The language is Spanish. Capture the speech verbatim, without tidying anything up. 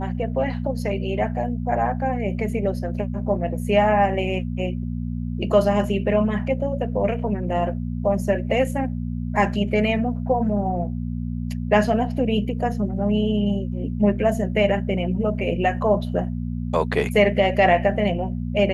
más que puedes conseguir acá en Caracas es que si los centros comerciales eh, y cosas así, pero más que todo te puedo recomendar con certeza, aquí tenemos como las zonas turísticas son muy, muy placenteras, tenemos lo que es la costa. Ok. Cerca de Caracas tenemos el